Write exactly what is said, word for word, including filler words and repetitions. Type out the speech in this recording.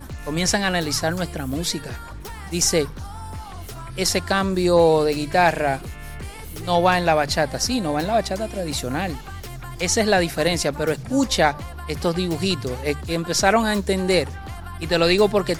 comienzan a analizar nuestra música. Dice, ese cambio de guitarra no va en la bachata. Sí, no va en la bachata tradicional. Esa es la diferencia, pero escucha estos dibujitos, es que empezaron a entender, y te lo digo porque